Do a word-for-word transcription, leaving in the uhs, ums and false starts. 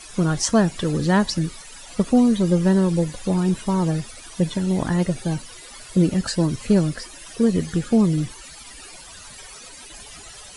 when I slept or was absent, the forms of the venerable blind father, the gentle Agatha, and the excellent Felix flitted before me.